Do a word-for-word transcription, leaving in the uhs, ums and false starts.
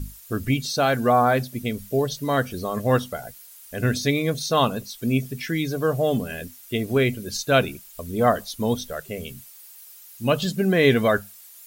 Her beachside rides became forced marches on horseback, and her singing of sonnets beneath the trees of her homeland gave way to the study of the arts most arcane. Much has been made of our